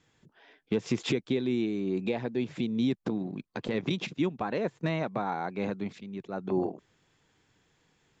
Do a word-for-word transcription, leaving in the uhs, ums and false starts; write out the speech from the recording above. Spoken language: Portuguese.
Já assisti aquele Guerra do Infinito, que é vinte filmes, parece, né? A Guerra do Infinito lá do.